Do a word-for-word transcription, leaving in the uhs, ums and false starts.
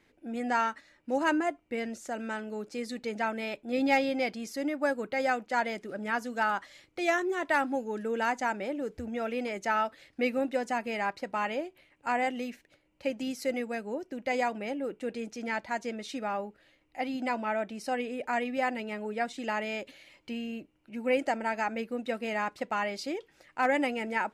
မင်းသားမိုဟာမက်ဘင်ဆလမန်ကိုကျေးဇူးတင်ကြောင်းနဲ့ငြိမ်းချမ်းရေးနဲ့ဒီဆွေးနွေးပွဲကိုတက်ရောက်ကြတဲ့သူအများစုကတရားမျှတမှုကိုလိုလားကြမယ်လို့သူမျှော်လင့်တဲ့အကြောင်းမိန့်ခွန်းပြောကြားခဲ့တာဖြစ်ပါတယ်။ အာရပ်လီဖ်ထိပ်သီးဆွေးနွေးပွဲကိုသူတက်ရောက်မယ်လို့ကြိုတင်ကြေညာထားခြင်းမရှိပါဘူး။အဲဒီနောက်မှာတော့ဒီဆော်ဒီအာရေဗျနိုင်ငံကိုရောက်ရှိလာတဲ့ဒီယူကရိန်းသမ္မတကမိန့်ခွန်းပြောခဲ့တာဖြစ်ပါတယ်ရှင်။အာရပ်နိုင်ငံများ